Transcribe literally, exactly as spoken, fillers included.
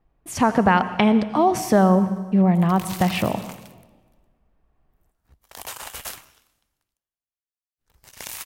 Let's talk about and also you are not special.